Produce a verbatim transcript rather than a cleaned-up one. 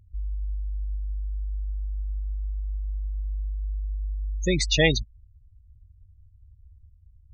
Things change.